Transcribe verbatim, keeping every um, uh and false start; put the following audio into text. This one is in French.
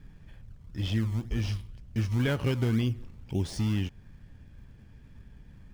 Je, je, je voulais redonner aussi.